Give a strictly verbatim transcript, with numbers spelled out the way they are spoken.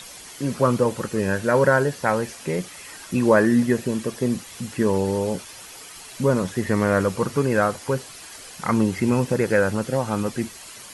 En cuanto a oportunidades laborales, sabes que igual yo siento que yo, bueno, si se me da la oportunidad, pues a mí sí me gustaría quedarme trabajando tipo